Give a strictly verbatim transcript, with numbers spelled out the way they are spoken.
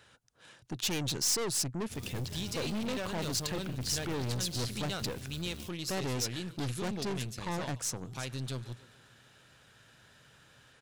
The change is so significant that we may call this type of experience reflective, that is, reflective par excellence.